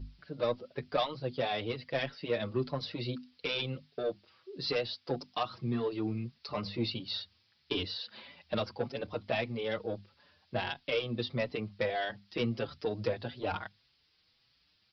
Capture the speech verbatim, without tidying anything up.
dat de kans dat jij H I V krijgt via een bloedtransfusie één op zes tot acht miljoen transfusies is. En dat komt in de praktijk neer op nou, één besmetting per twintig tot dertig jaar.